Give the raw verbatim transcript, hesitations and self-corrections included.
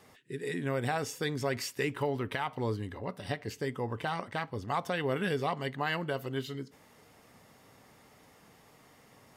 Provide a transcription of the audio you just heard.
It, it, you know, it has things like stakeholder capitalism. You go, what the heck is stakeholder capitalism? I'll tell you what it is. I'll make my own definition. It's